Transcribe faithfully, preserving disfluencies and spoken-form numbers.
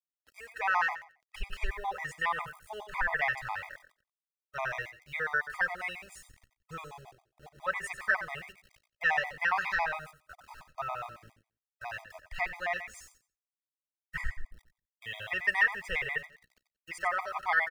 you've got King Kibble is now full combat attire. Uh, your Cremlings, who, what is a Cremling, uh, now have, um, uh, peg legs. Yeah. They've been amputated. They start off with a heart,